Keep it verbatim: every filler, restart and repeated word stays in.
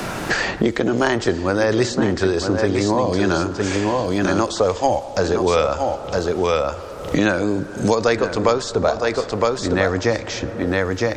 You can imagine when they're listening to this and thinking, oh, you know, thinking, oh, you know, they're not so hot, as it were, hot, as it were. You know, what have they got to boast about? They got to boast in their rejection, in their rejection.